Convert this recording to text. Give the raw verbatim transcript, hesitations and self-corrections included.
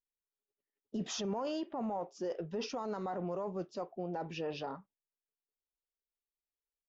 I przy mojej pomocy wyszła na marmurowy cokół nabrzeża.